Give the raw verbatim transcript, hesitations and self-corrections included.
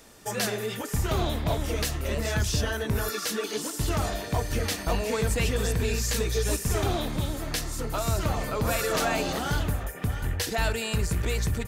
What's up? Okay, and now I'm shining on these niggas. What's up? Okay, I'm gonna take this beat niggas. What's up? Uh, alright, alright. Powder in this bitch, put